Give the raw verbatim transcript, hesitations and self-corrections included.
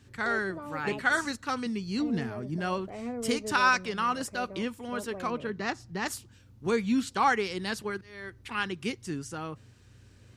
curve. Right. The curve is coming to you now. You know, TikTok and all this stuff, influencer culture. That's that's where you started, and that's where they're trying to get to. So